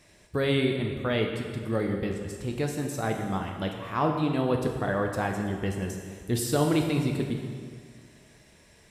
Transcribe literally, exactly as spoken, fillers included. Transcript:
Pray and pray to, to grow your business. Take us inside your mind. Like, how do you know what to prioritize in your business? There's so many things you could be